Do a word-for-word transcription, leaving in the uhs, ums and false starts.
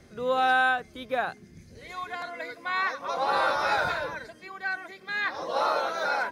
dua, tiga. Liu Darul Hikmah.